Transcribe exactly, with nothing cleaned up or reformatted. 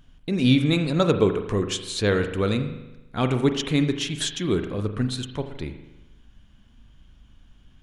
In the evening another boat approached Sarah's dwelling, out of which came the chief steward of the prince's property.